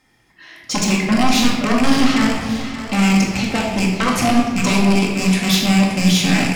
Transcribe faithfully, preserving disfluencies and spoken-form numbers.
to take ownership over your health and pick up the ultimate daily nutritional insurance.